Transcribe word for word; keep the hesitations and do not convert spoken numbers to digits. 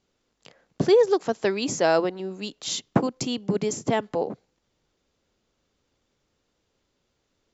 please look for Theresa when you reach Pu Ti Buddhist Temple